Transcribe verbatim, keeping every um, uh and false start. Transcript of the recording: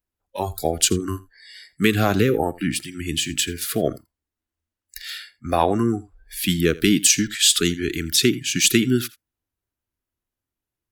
og gråtonet, men har lav oplysning med hensyn til form. Magno fire B tyk stribe M T systemet